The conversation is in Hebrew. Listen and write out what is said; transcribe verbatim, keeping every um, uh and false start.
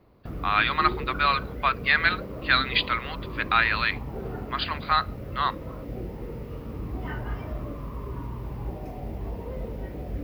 היום אנחנו נדבר על קופת גמל, קרן השתלמות ו-איי אר איי. מה שלומך? נועם.